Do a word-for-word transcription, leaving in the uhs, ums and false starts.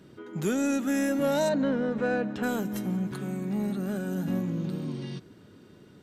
दिल भी मान बैठा तुमको मेरा।